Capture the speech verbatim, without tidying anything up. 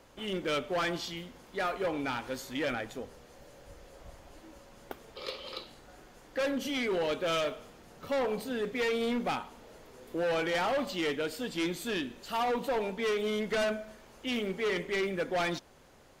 硬的关系要用哪个实验来做？根据我的控制变音法，我了解的事情是操纵变音跟应变变音的关系。